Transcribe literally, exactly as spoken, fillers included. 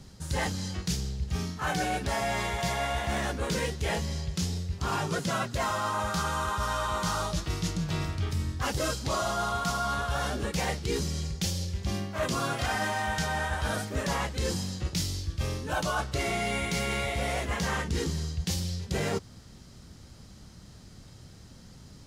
Set, I remember it yet. I was knocked down. I took one look at you, and what else could I do? Love walked in, and I knew there